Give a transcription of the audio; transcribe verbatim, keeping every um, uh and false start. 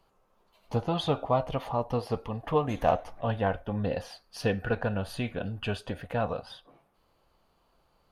De dos a quatre faltes de puntualitat al llarg d'un mes, sempre que no siguen justificades.